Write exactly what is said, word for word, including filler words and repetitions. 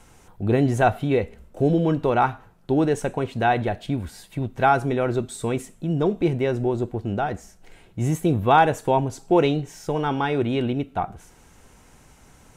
O grande desafio é como monitorar toda essa quantidade de ativos, filtrar as melhores opções e não perder as boas oportunidades. Existem várias formas, porém são na maioria limitadas.